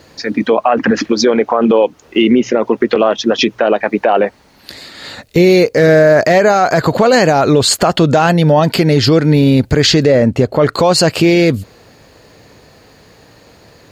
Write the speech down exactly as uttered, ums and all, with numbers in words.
sentito altre esplosioni quando i missili hanno colpito la, la città, la capitale. E eh, era, ecco, qual era lo stato d'animo anche nei giorni precedenti? È qualcosa che